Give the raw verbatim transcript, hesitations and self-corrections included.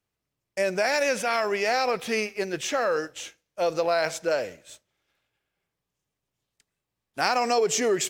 And that is our reality in the church of the last days. Now, I don't know what you were expecting.